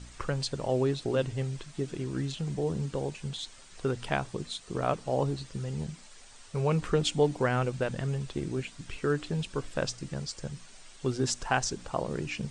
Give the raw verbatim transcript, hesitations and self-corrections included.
Prince had always led him to give a reasonable indulgence to the Catholics throughout all his dominion, and one principal ground of that enmity which the Puritans professed against him was this tacit toleration.